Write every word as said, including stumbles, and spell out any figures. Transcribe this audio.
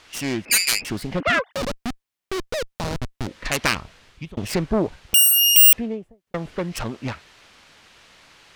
是首先看开打，于总宣布，队内赛将分成两。